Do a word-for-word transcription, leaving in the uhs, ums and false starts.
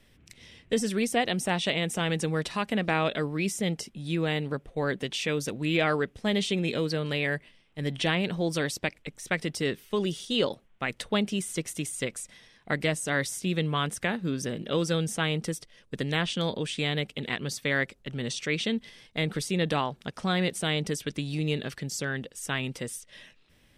This is Reset. I'm Sasha Ann Simons, and we're talking about a recent U N report that shows that we are replenishing the ozone layer, and the giant holes are expect- expected to fully heal by twenty sixty-six. Our guests are Stephen Monska, who's an ozone scientist with the National Oceanic and Atmospheric Administration, and Christina Dahl, a climate scientist with the Union of Concerned Scientists.